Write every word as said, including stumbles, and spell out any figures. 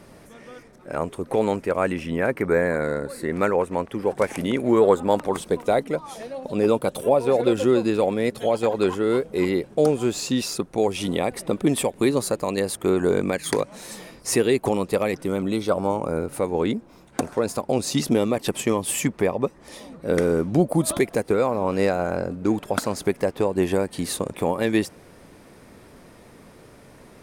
Entre Cournonterral et Gignac, eh ben, euh, c'est malheureusement toujours pas fini, ou heureusement pour le spectacle. On est donc à trois heures de jeu désormais, trois heures de jeu et onze six pour Gignac. C'est un peu une surprise, on s'attendait à ce que le match soit serré. Cournonterral était même légèrement euh, favori. Donc pour l'instant onze six, mais un match absolument superbe. Euh, beaucoup de spectateurs, alors on est à deux ou trois cents spectateurs déjà qui, sont, qui ont investi